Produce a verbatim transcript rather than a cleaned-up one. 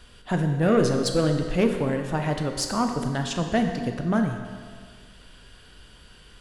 Heaven knows I was willing to pay for it if I had to abscond with the National Bank to get the money.